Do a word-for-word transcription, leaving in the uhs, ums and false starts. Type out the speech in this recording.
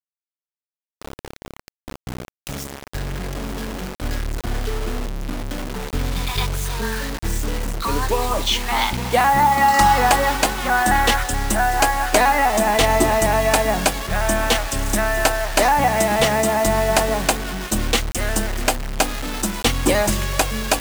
Yeah, yeah, yeah, yeah, yeah, yeah, yeah, yeah, yeah, yeah, yeah, yeah, yeah, yeah. Yeah, yeah, yeah, yeah, yeah, yeah, yeah, yeah. Yeah.